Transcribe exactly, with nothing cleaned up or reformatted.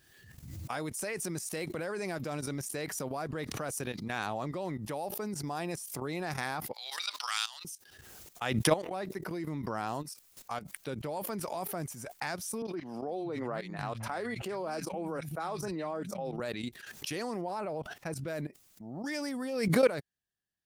I would say it's a mistake, but everything I've done is a mistake, so why break precedent now? I'm going Dolphins minus three and a half over the Browns. I don't like the Cleveland Browns. Uh, the Dolphins' offense is absolutely rolling right now. Tyreek Hill has over a thousand yards already. Jalen Waddle has been really, really good. I